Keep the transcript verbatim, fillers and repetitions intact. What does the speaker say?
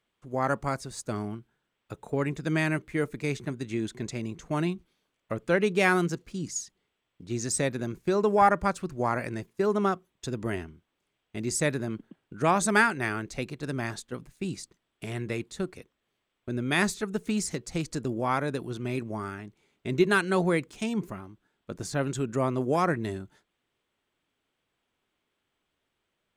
water pots of stone, according to the manner of purification of the Jews, containing twenty or thirty gallons apiece. Jesus said to them, fill the water pots with water, and they filled them up to the brim. And he said to them, draw some out now and take it to the master of the feast. And they took it. When the master of the feast had tasted the water that was made wine, and did not know where it came from, but the servants who had drawn the water knew,